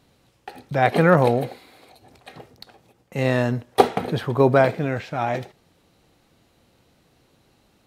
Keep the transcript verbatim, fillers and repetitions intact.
back in our hole, and this will go back in our side.